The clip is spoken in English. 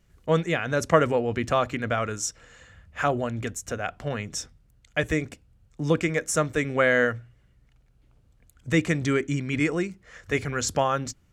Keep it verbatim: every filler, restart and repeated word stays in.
Well, yeah, and that's part of what we'll be talking about is how one gets to that point. I think looking at something where they can do it immediately, they can respond